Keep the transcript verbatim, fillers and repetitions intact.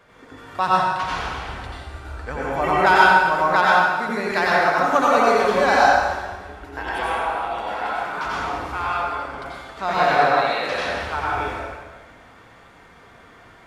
ไปเดี๋ยวผมขอทำการขอทำการวิ่งไกลๆกับทุกคนเอาไปเยอะๆเนี่ยใช่